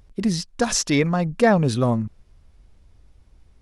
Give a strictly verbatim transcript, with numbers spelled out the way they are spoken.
It is dusty and my gown is long.